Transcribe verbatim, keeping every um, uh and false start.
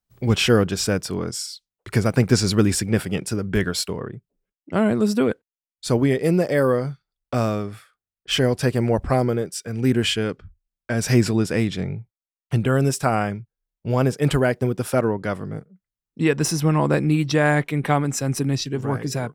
what Cheryl just said to us, because I think this is really significant to the bigger story. All right, let's do it. So we are in the era of Cheryl taking more prominence and leadership as Hazel is aging. And during this time, one is interacting with the federal government. Yeah, this is when all that N E J A C and Common Sense Initiative right. work is happening.